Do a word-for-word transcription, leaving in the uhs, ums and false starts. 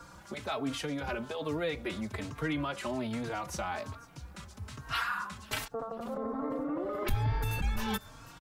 we thought we'd show you how to build a rig that you can pretty much only use outside.